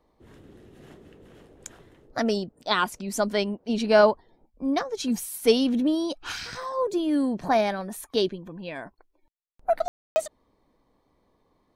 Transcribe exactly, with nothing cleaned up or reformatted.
Let me ask you something, Ichigo. Now that you've saved me, how do you plan on escaping from here?